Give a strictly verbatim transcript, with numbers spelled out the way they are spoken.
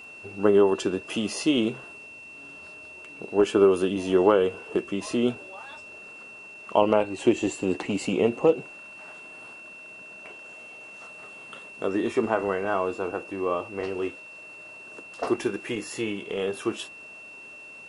bring it over to the P C. I wish there was an easier way. Hit P C, automatically switches to the P C input. Now the issue I'm having right now is I have to uh, manually go to the P C and switch